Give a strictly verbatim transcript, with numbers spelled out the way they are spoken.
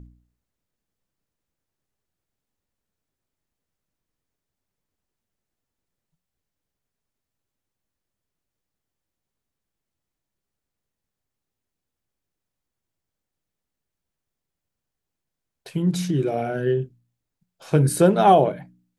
听起来很深奥哎。